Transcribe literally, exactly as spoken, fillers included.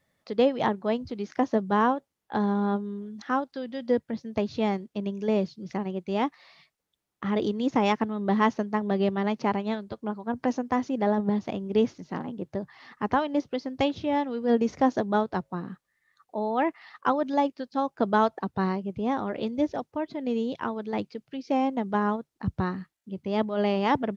Today we are going to discuss about um, how to do the presentation in English, misalnya gitu ya. Hari ini saya akan membahas tentang bagaimana caranya untuk melakukan presentasi dalam bahasa Inggris, misalnya gitu. Atau in this presentation we will discuss about apa. Or I would like to talk about apa gitu ya. Or in this opportunity I would like to present about apa gitu ya. Boleh ya